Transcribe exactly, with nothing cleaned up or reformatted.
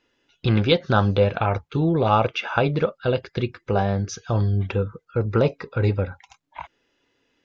In Vietnam there are two large hydroelectric plants on the Black River.